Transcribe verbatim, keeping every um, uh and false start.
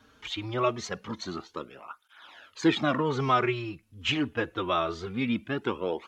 Přiměla by se, proč se zastavila. Slečna Rosemary Gilpettová z Willy Petterhof